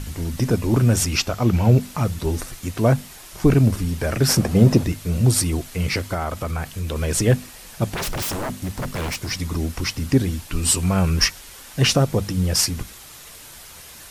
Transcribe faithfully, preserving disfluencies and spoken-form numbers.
do ditador nazista alemão Adolf Hitler foi removida recentemente de um museu em Jakarta, na Indonésia, após pressão e protestos de grupos de direitos humanos. A estátua tinha sido